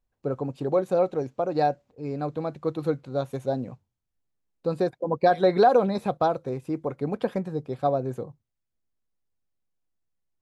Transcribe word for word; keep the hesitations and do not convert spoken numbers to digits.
pero como que si le vuelves a dar otro disparo, ya eh, en automático tú solo te haces daño. Entonces, como que arreglaron esa parte, sí, porque mucha gente se quejaba de eso.